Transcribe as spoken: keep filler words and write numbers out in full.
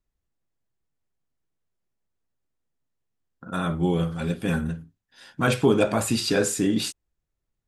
Ah, boa, vale a pena. Mas, pô, dá pra assistir a sexta.